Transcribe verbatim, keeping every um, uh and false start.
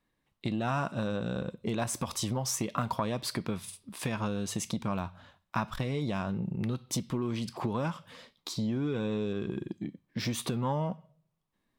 Et là, euh, et là sportivement, c'est incroyable ce que peuvent faire euh, ces skippers-là. Après, il y a une autre typologie de coureurs qui, eux, euh, justement,